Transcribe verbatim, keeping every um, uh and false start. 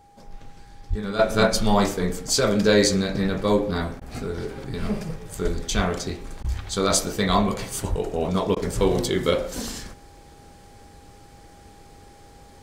You know, that that's my thing. Seven days in a, in a boat now, for, you know, for charity. So that's the thing I'm looking for, or not looking forward to, but